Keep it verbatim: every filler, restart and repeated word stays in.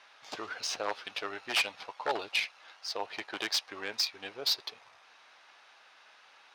threw herself into revision for college so he could experience university.